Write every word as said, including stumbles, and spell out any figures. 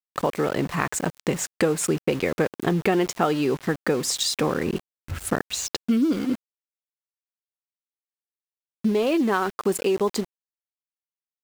cultural impacts of this ghostly figure, but I'm gonna tell you her ghost story first. Mm-hmm. Maenach was able to